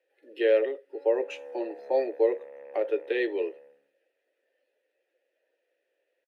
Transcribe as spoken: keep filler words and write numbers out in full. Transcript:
Girl works on homework at a table.